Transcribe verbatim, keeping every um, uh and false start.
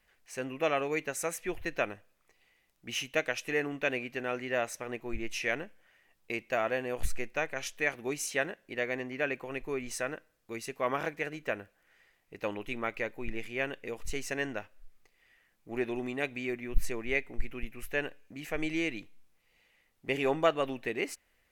zen duda laurogeita zazpi urtetan. Bisitak astelen untan egiten aldira Azparneko iretxean, eta haren ehorzketak asteart goizian iraganen dira Lekorneko erizan goizeko hamarrak terditan, eta ondotik Makeako hilerrian ehortzia izanen da. Gure doluminak bi horiotze horiek unkitu dituzten bi familieri. Berri on bat badut ere,